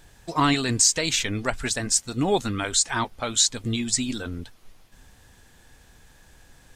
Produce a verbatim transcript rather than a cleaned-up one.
Island Station represents the northernmost outpost of New Zealand.